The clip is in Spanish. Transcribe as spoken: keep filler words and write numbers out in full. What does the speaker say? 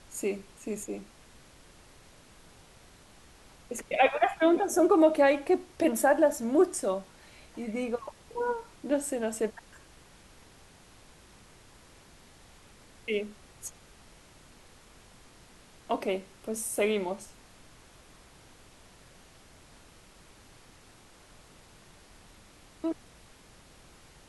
Sí, sí, sí. Es que algunas preguntas son como que hay que pensarlas mucho. Y digo, "Ah, no sé, no sé". Sí. Ok, pues seguimos.